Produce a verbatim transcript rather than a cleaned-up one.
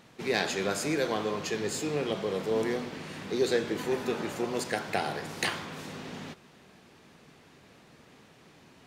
Mi piace la sera quando non c'è nessuno nel laboratorio e io sento il forno, il forno scattare.